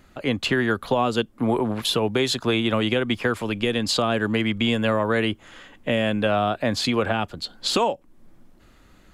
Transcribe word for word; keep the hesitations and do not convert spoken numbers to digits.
interior closet. So basically, you know, you got to be careful to get inside or maybe be in there already and uh, and see what happens. So